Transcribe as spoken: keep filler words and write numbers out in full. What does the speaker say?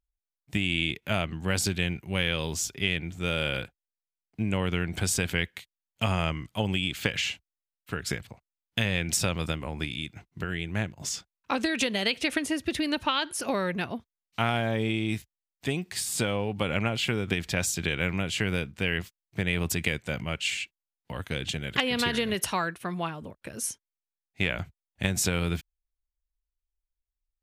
the um, resident whales in the northern Pacific um, only eat fish, for example. And some of them only eat marine mammals. Are there genetic differences between the pods or no? I think so, but I'm not sure that they've tested it. I'm not sure that they've been able to get that much orca genetic I material. Imagine it's hard from wild orcas. Yeah. And so the